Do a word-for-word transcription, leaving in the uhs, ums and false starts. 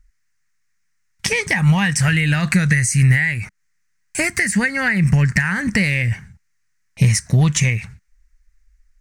¿Quién llamó al soliloquio de Sidney? Este sueño es importante. Escuche.